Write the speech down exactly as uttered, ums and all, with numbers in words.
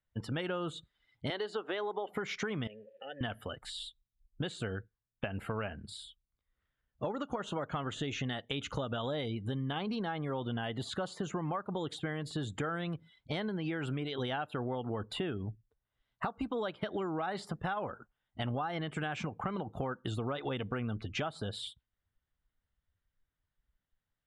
Tomatoes and is available for streaming on Netflix. Mister Ben Ferencz. Over the course of our conversation at H Club L A, the ninety-nine-year-old and I discussed his remarkable experiences during and in the years immediately after World War Two, how people like Hitler rise to power, and why an international criminal court is the right way to bring them to justice,